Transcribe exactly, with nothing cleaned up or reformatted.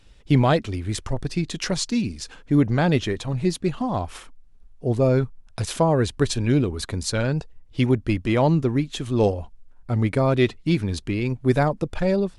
He might leave his property to trustees who would manage it on his behalf, although, as far as Britannula was concerned, he would be beyond the reach of law, and regarded even as being without the pale of